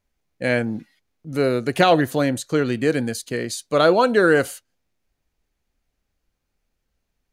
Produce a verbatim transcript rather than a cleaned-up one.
And the, the Calgary Flames clearly did in this case. But I wonder if